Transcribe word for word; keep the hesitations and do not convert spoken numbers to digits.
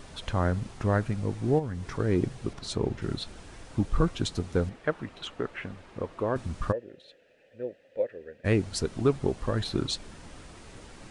this time driving a roaring trade with the soldiers, who purchased of them every description of garden produce, milk, butter, and eggs at liberal prices.